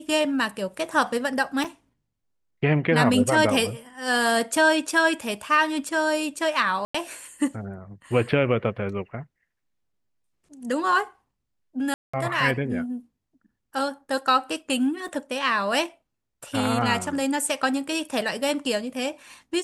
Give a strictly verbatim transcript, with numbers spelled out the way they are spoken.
game mà kiểu kết hợp với vận động ấy, Game kết là hợp với mình vận chơi động á. thể ờ, chơi chơi thể thao như chơi chơi ảo ấy. À, vừa chơi vừa tập thể dục á. Đúng rồi. N- Ờ, Tức hay là thế nhỉ. ừm, ờ tớ có cái kính thực tế ảo ấy, thì là trong À, đấy nó sẽ có những cái thể loại game kiểu như thế. Ví